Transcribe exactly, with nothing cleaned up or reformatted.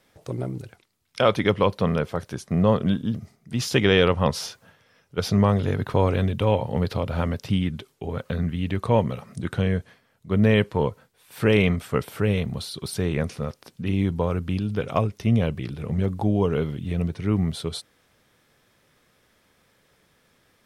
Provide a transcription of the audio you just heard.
Platon nämner det. Jag tycker att Platon är faktiskt no, vissa grejer av hans resonemang lever kvar än idag, om vi tar det här med tid och en videokamera. Du kan ju gå ner på frame för frame och, och se egentligen att det är ju bara bilder. Allting är bilder. Om jag går över, genom ett rum så